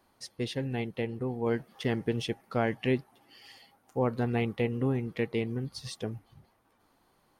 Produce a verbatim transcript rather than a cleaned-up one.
A special Nintendo World Championship cartridge for the Nintendo Entertainment System.